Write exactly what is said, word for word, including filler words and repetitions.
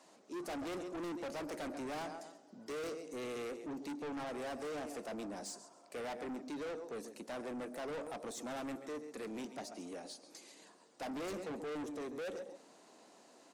y también una importante cantidad de eh, un tipo, una variedad de anfetaminas, que ha permitido pues quitar del mercado aproximadamente tres mil pastillas. También, como pueden ustedes ver,